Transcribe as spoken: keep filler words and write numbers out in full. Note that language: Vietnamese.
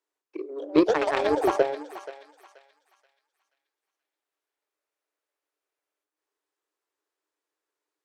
Biết hay hay thì xem.